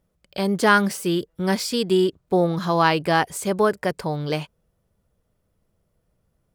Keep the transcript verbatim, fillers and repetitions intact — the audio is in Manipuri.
ꯑꯦꯟꯖꯥꯡꯁꯤ ꯉꯁꯤꯗꯤ ꯄꯣꯡ ꯍꯋꯥꯏꯒ ꯁꯦꯕꯣꯠꯀ ꯊꯣꯡꯂꯦ꯫